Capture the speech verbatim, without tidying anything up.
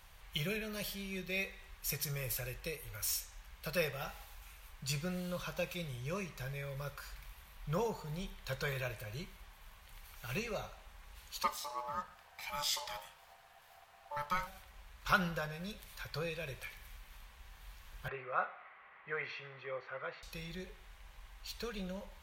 いろいろな比喩で説明されています。例えば、自分の畑に良い種をまく農夫に例えられたり、あるいは一粒のからし種、またパン種に例えられたり、あるいは良い真珠を探している一人の